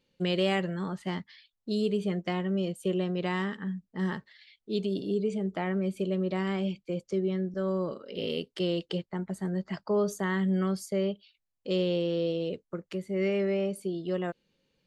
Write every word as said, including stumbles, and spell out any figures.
merear, ¿no? O sea, ir y sentarme y decirle, mira, ah, ajá, ir, y- ir y sentarme y decirle, mira, este, estoy viendo eh, que, que están pasando estas cosas, no sé eh, por qué se debe, si yo la